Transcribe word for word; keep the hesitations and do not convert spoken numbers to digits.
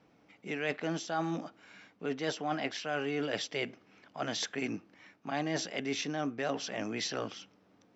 It reckons some will just want extra real estate on a screen minus additional bells and whistles